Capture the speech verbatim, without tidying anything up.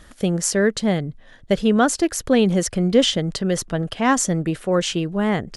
thing certain, that he must explain his condition to Miss Boncassen before she went.